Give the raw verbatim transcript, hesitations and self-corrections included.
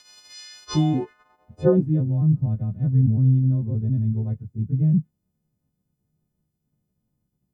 who turns the alarm clock off every morning even though it goes in and then go back to sleep again.